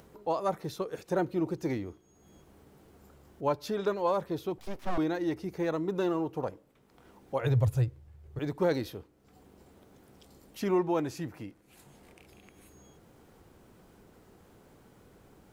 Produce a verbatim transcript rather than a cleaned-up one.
oo aad arkayso ixtiraamkii inuu ka tegayo waa jiil dhan oo aad arkayso kii ka weynaa iyo kii ka yara midna inaanu turay oo cidi bartay oo cidi ku hagayso jiil walba waa nasiibkii